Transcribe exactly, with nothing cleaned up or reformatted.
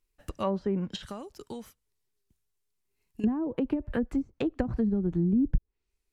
als in schoot? Of? Nou, ik, heb, het is, ik dacht dus dat het liep.